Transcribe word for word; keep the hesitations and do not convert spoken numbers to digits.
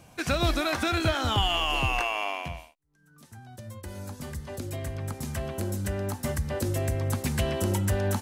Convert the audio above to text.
저도 들었잖아.